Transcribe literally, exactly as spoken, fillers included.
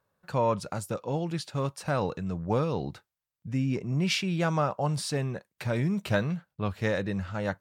records as the oldest hotel in the world. The Nishiyama Onsen Kaunkan, located in Hayakawa